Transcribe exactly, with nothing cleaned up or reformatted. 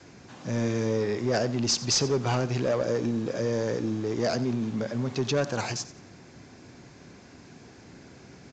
يعني بسبب هذه يعني المنتجات راح